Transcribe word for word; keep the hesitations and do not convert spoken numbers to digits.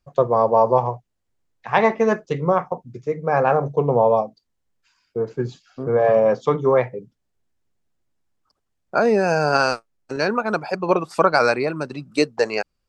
أكتر مع بعضها، حاجة كده بتجمع بتجمع العالم كله مع بعض في, في, في استوديو واحد. ايوه، لعلمك انا بحب برضه اتفرج على ريال مدريد جدا يعني.